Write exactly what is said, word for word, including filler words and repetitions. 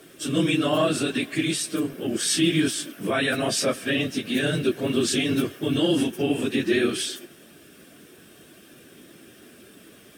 luminosa de Cristo, o Sírius, vai à nossa frente, guiando, conduzindo o novo povo de Deus.